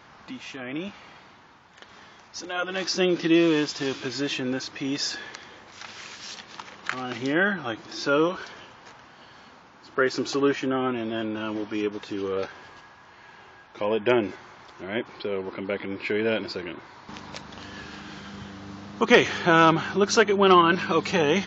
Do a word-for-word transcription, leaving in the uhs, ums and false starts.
de-shiny. So now the next thing to do is to position this piece on here, like so. Spray some solution on, and then uh, we'll be able to uh, call it done. Alright, so we'll come back and show you that in a second. Okay, um, looks like it went on okay.